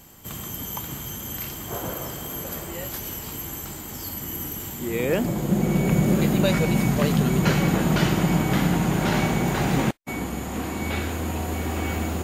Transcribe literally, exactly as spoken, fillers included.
Ya. eighty-five for this forty kilometers.